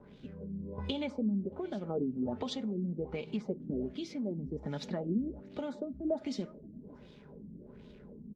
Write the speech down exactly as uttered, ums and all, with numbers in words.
Είναι σημαντικό να γνωρίζουμε πώς ερμηνεύεται η σεξουαλική συνένεση στην Αυστραλία προς όφελος της